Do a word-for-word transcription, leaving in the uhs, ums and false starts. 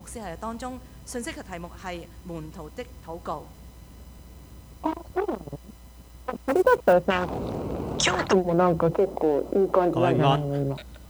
牧師係當中信息嘅題目係門徒的禱告。それだったらさ、京都もなんか結構いい感じなんじゃないの？